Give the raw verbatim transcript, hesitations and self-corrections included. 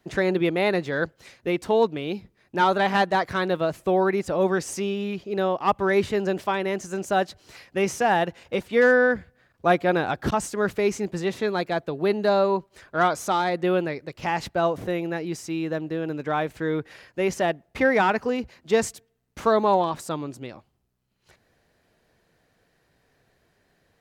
trained to be a manager, they told me, now that I had that kind of authority to oversee, you know, operations and finances and such, they said, if you're like in a, a customer-facing position, like at the window or outside doing the, the cash belt thing that you see them doing in the drive-thru, they said, periodically, just promo off someone's meal.